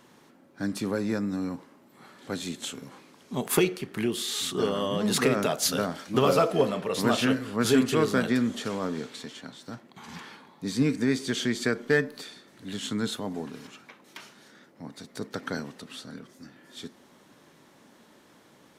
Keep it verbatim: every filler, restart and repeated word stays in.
антивоенную позицию. Ну, фейки плюс да, э, дискредитация. Да, да, Два да. закона просто наши восемьсот один человек сейчас, да? Из них двести шестьдесят пять лишены свободы уже. Вот, это такая вот абсолютная ситуация.